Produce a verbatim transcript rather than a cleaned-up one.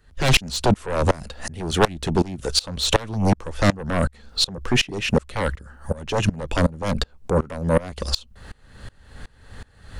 Passion stood for all that, and he was ready to believe that some startlingly profound remark, some appreciation of character, or a judgment upon an event, bordered on the miraculous.